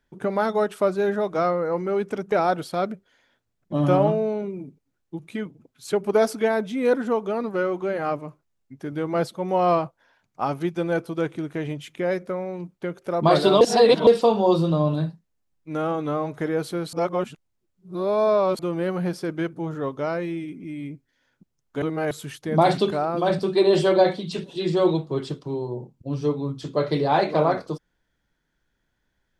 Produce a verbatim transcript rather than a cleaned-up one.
O que eu mais gosto de fazer é jogar, é o meu intermediário, sabe? Aham. Então, o que se eu pudesse ganhar dinheiro jogando, velho, eu ganhava, entendeu? Mas como a, a vida não é tudo aquilo que a gente quer, então tenho que Mas tu trabalhar. não seria ser famoso, não, né? Não, não, queria ser só gosto gosto do mesmo receber por jogar e, e ganhar mais sustento Mas em tu, mas casa. tu queria jogar que tipo de jogo, pô? Tipo, um jogo tipo aquele Aika lá que Mano, tu.